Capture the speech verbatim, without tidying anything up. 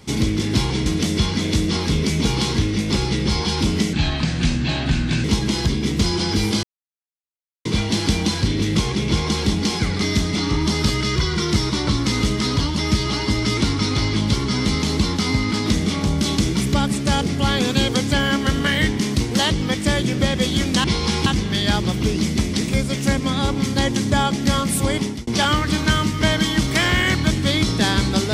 Baby, you knock me off my feet. You kiss a tremor up and let the doggone sweet. Don't you know, baby, you can't repeat. I'm the